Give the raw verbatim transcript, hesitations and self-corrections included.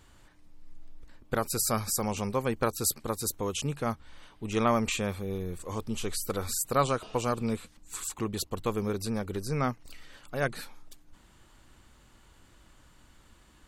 pracy samorządowej, pracy, pracy społecznika. Udzielałem się w ochotniczych strażach pożarnych, w klubie sportowym Rydzynia Gryzyna, a jak